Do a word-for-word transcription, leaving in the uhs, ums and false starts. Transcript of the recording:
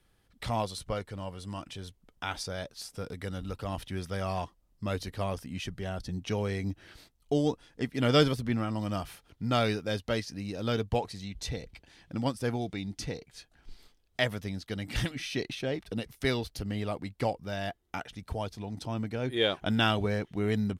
cars are spoken of as much as assets that are going to look after you as they are motor cars that you should be out enjoying. Or, if you know, those of us who've been around long enough know that there's basically a load of boxes you tick, and once they've all been ticked, everything's going to go shit-shaped, and it feels to me like we got there actually quite a long time ago. Yeah. And now we're we're in the